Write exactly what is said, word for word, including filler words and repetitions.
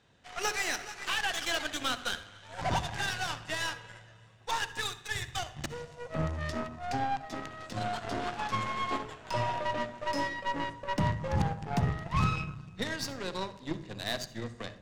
Look at you. I gotta get up and do my thing. I'm gonna cut it off, Jam. One, two, three, four. Here's a riddle you can ask your friend.